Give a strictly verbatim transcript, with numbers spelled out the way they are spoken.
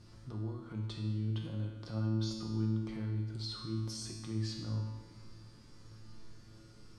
The war continued, and at times the wind carried the sweet, sickly smell.